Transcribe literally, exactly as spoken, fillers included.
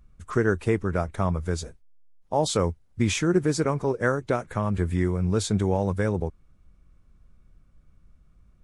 critter caper dot com a visit. Also, be sure to visit uncle eric dot com to view and listen to all available